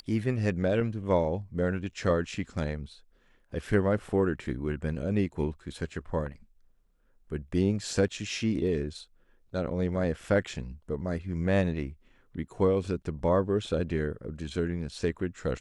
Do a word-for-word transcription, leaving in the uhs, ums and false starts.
Even had Madame Duval mounted the charge she claims, I fear my fortitude would have been unequal to such a parting. But being such as she is, not only my affection, but my humanity recoils at the barbarous idea of deserting the sacred trust